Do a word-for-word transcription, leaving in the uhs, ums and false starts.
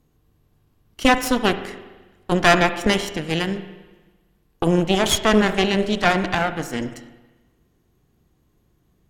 Kehr zurück, um deiner Knechte willen, um der Stämme willen, die dein Erbe sind.